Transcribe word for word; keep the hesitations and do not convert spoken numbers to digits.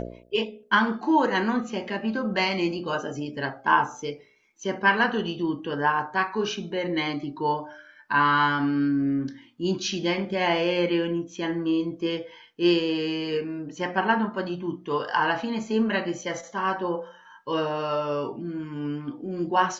e ancora non si è capito bene di cosa si trattasse. Si è parlato di tutto, da attacco cibernetico a um, incidente aereo inizialmente, e um, si è parlato un po' di tutto. Alla fine sembra che sia stato uh, un, un guasto